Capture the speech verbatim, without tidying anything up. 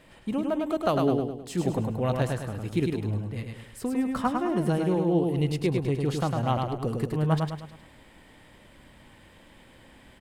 いろんな見方を中国のコロナ対策からできると思うので、そういう考える材料を エヌエイチケー も提供したんだなと僕は受け止めました。